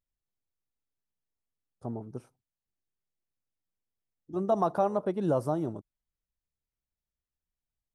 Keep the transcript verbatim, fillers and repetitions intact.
Tamamdır. Fırında makarna peki lazanya mı?